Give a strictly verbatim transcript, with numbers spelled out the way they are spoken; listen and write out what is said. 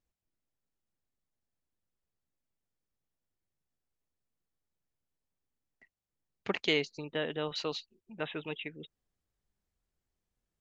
Por quê? Assim, dá, dá os seus, dá seus motivos.